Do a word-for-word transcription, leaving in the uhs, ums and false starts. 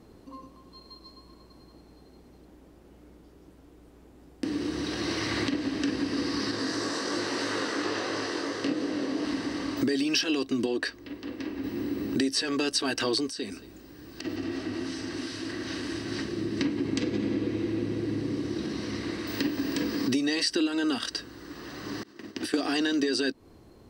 Berlin-Charlottenburg, Dezember zweitausendzehn. Die nächste lange Nacht. Für einen, der seit